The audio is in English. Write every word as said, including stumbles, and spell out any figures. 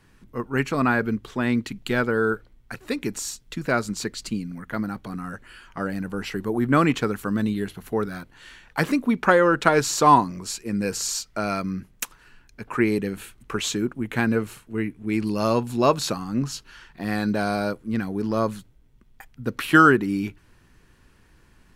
Rachel and I have been playing together. I think it's two thousand sixteen. We're coming up on our, our anniversary, but we've known each other for many years before that. I think we prioritize songs in this um, a creative pursuit. We kind of we we love love songs, and uh, you know we love the purity